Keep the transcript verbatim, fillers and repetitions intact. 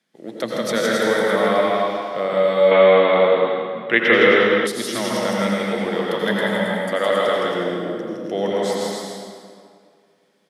Utakmica je rekao da priča je slično o govori o tom nekom karakteru, upornost,